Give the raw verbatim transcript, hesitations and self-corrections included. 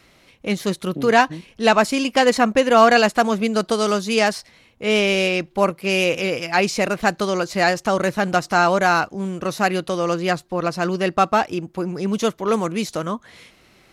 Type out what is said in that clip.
en su estructura. Uh-huh. La Basílica de San Pedro ahora la estamos viendo todos los días eh, porque eh, ahí se reza todo, lo, se ha estado rezando hasta ahora un rosario todos los días por la salud del Papa y, y muchos pues lo hemos visto, ¿no?